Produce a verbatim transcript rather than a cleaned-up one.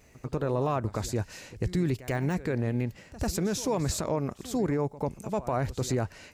todella laadukas ja, ja tyylikkään näköinen, niin tässä myös Suomessa on suuri joukko vapaaehtoisia